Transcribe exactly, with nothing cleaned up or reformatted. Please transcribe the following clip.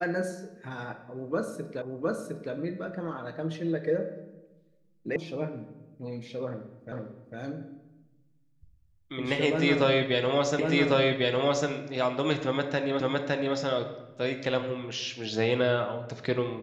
الناس ه- وبس اتل- وبس اتلميت بقى كام على كام شله كده، لقيت مش شبهنا، هو مش شبهنا، فاهم فاهم من مش ناحية ايه شبهنا. طيب؟ يعني هو مثلا طيب يعني هو مثلا هي عندهم اهتمامات تانية، اهتمامات تانية مثلا، أو طريقة كلامهم مش مش زينا، أو تفكيرهم